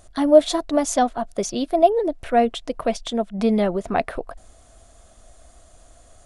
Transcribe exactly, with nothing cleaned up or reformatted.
I will shut myself up this evening and approach the question of dinner with my cook.